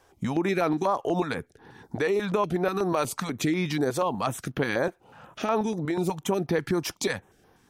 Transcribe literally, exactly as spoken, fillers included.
요리란과 오믈렛, 내일 더 빛나는 마스크 제이준에서 마스크팩, 한국민속촌 대표 축제